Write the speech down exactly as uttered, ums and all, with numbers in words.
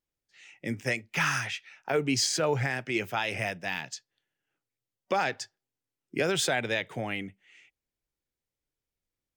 and think, gosh, I would be so happy if I had that. But the other side of that coin,